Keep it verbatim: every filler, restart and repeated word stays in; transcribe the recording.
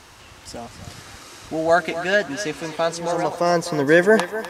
So we'll work it good and see if we can find some more. I'm gonna find some in the river.